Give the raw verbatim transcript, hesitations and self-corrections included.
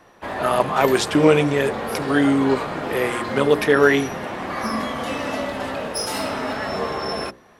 Um, I was doing it through a military